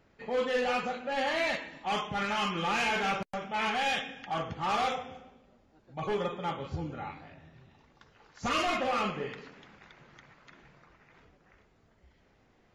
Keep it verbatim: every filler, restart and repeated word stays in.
खोजे जा सकते हैं और परिणाम लाया जा सकता है। और भारत बहुरत्ना वसुंधरा है, सामर्थ्यवान देश।